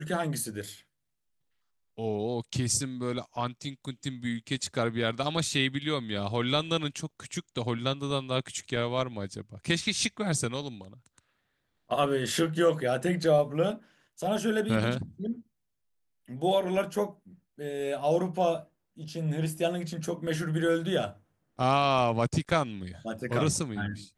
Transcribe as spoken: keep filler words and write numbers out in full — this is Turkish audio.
Ülke hangisidir? Oo kesin böyle antin kuntin bir ülke çıkar bir yerde ama şey biliyorum ya Hollanda'nın çok küçük de Hollanda'dan daha küçük yer var mı acaba? Keşke şık versen oğlum bana. Abi şık yok ya, tek cevaplı. Sana şöyle bir Hı hı. ipucu vereyim. Bu aralar çok e, Avrupa için, Hristiyanlık için çok meşhur biri öldü ya. Aa Vatikan mı ya? Vatikan. Orası Yani mıymış?